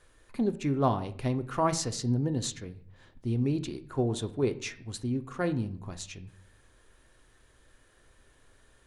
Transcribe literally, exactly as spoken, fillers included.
second of July came a crisis in the ministry, the immediate cause of which was the Ukrainian question.